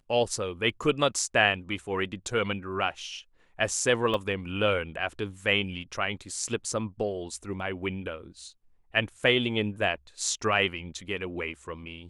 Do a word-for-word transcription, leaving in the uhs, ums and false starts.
Also, they could not stand before a determined rush, as several of them learned after vainly trying to slip some balls through my windows, and failing in that, striving to get away from me.